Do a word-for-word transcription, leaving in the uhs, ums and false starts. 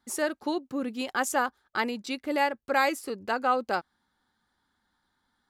थंयसर खूब भुरगीं आसा आनी जिखल्यार प्रायज सुद्दां गावता.